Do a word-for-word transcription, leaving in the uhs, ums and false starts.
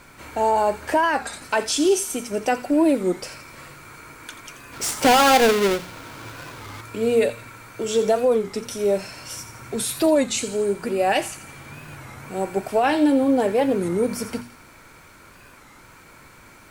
Как очистить вот такую вот старую и уже довольно-таки устойчивую грязь буквально, ну, наверное, минут за пятнадцать.